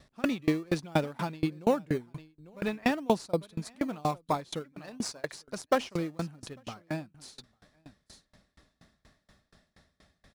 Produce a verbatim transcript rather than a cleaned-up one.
Honeydew is neither honey nor dew, but an animal substance given off by certain insects, especially when hunted by ants.